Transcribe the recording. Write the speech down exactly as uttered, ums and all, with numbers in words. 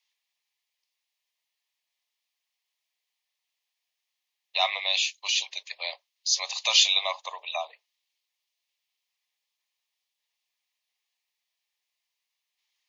يا عم ماشي، خش انت اتفاهم، بس ما تختارش اللي انا اختاره بالله عليك.